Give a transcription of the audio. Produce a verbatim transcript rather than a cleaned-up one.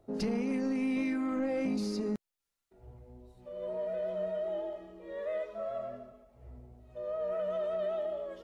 Daily races.